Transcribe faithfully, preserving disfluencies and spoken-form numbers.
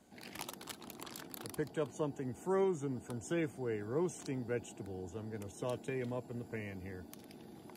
I picked up something frozen from Safeway, roasting vegetables. I'm gonna saute them up in the pan here.